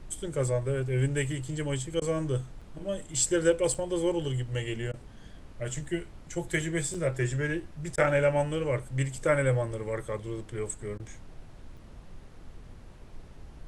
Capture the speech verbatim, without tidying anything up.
Üstün kazandı, evet, evindeki ikinci maçı kazandı. Ama işleri deplasmanda zor olur gibime geliyor. Ya çünkü çok tecrübesizler. Tecrübeli bir tane elemanları var. Bir iki tane elemanları var kadroda playoff görmüş.